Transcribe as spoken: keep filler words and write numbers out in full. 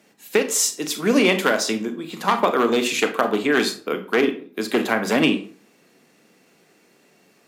Fitz, it's really interesting. We can talk about the relationship probably here is a great, as good a time as any.